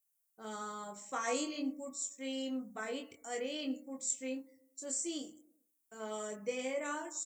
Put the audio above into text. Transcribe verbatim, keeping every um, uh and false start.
uh, file input stream, byte array input stream. So see, uh, there are